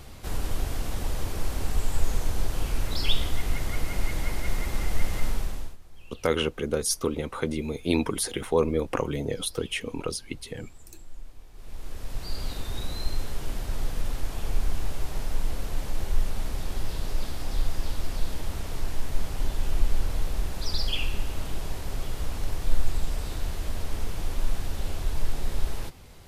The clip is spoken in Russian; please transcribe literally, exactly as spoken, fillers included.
Также придать столь необходимый импульс реформе управления устойчивым развитием.